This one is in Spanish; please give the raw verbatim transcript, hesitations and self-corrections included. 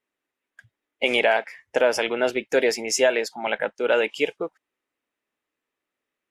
En Irak, tras algunas victorias iniciales como la captura de Kirkuk.